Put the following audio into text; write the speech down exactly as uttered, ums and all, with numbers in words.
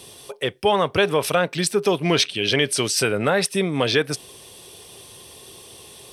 е по-напред в ранг листата от мъжкия. Жените са от седемнайсети, мъжете